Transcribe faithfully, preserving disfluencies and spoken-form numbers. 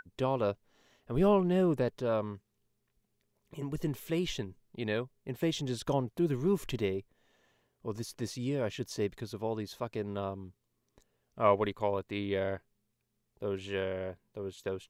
dollar. And we all know that um, in, with inflation, you know, inflation has gone through the roof today. Or this this year, I should say, because of all these fucking, um, oh, what do you call it? The, uh, those, uh, those, those